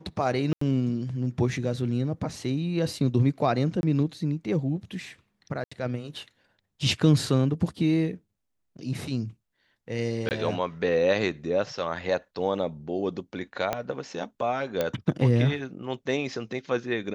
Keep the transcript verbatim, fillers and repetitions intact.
parei num, num posto de gasolina, passei assim, eu dormi quarenta minutos ininterruptos, praticamente, descansando, porque, enfim, Pegar é, uma B R dessa, uma retona boa, duplicada, você apaga. é, Porque não tem, você não tem que fazer